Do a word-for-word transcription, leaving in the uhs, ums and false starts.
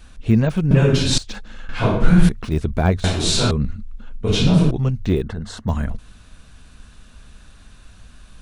He never noticed how perfectly the bags were sewn, but another woman did and smiled.